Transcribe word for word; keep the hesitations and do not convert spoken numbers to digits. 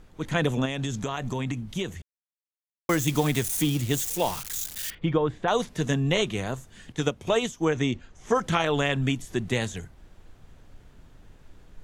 What kind of land is God going to give him? Where is he going to feed his flocks? He goes south to the Negev, to the place where the fertile land meets the desert.